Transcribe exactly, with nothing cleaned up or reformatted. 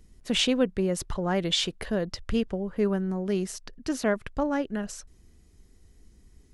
so she would be as polite as she could to people who in the least deserved politeness.